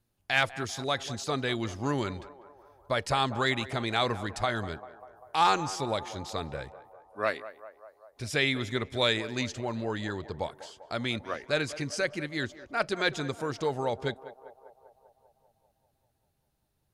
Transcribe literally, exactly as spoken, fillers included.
after Selection Sunday was ruined by Tom Brady coming out of retirement on Selection Sunday. Right. To say he was going to play at least one more year with the Bucs. I mean, right. that is consecutive years, not to mention the first overall pick